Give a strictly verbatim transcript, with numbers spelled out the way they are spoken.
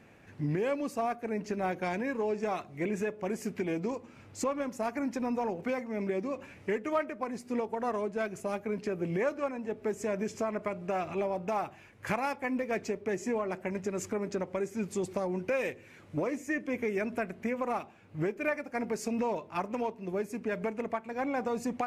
మేము సహకరించినా కానీ రోజా గెలిచే పరిస్థితి లేదు. సో మేము సహకరించినందువల్ల ఉపయోగం ఏం లేదు, ఎటువంటి పరిస్థితుల్లో కూడా రోజాకి సహకరించేది లేదు అని చెప్పేసి అధిష్టాన పెద్దల వద్ద ఖరాఖండిగా చెప్పేసి వాళ్ళు అక్కడి నుంచి నిష్క్రమించిన పరిస్థితి చూస్తూ ఉంటే వైసీపీకి ఎంతటి తీవ్ర వ్యతిరేకత కనిపిస్తుందో అర్థమవుతుంది. వైసీపీ అభ్యర్థుల పట్ల కానీ లేదా వైసీపీ